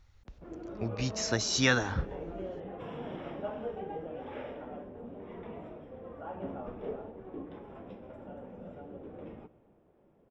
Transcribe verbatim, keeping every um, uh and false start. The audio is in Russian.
убить соседа.